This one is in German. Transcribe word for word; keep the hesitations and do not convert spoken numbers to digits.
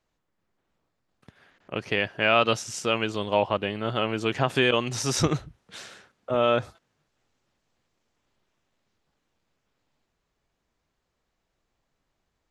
Okay, ja, das ist irgendwie so ein Raucherding, ne? Irgendwie so Kaffee und äh,